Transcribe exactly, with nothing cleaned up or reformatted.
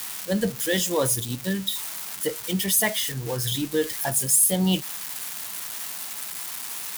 When the bridge was rebuilt, the intersection was rebuilt as a semi